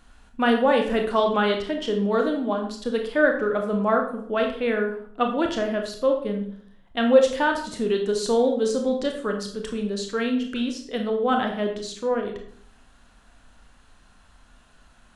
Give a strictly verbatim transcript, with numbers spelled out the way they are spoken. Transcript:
My wife had called my attention more than once to the character of the mark of white hair, of which I have spoken, and which constituted the sole visible difference between the strange beast and the one I had destroyed.